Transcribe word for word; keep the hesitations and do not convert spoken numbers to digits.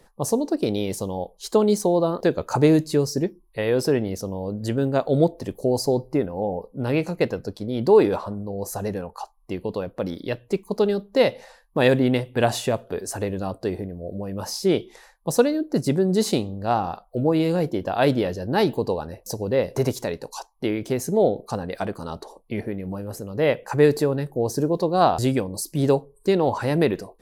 まあ、その時に、その、人に相談というか壁打ちをする。えー、要するに、その、自分が思ってる構想っていうのを投げかけた時にどういう反応をされるのかっていうことをやっぱりやっていくことによって、まあ、よりね、ブラッシュアップされるなというふうにも思いますし、まあ、それによって自分自身が思い描いていたアイディアじゃないことがね、そこで出てきたりとかっていうケースもかなりあるかなというふうに思いますので、壁打ちをね、こうすることが事業のスピードっていうのを早めると